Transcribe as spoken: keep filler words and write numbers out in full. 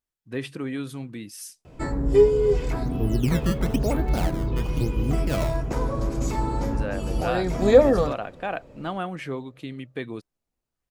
Destruir os zumbis. Pois é, lembrar, cara, não é um jogo que me pegou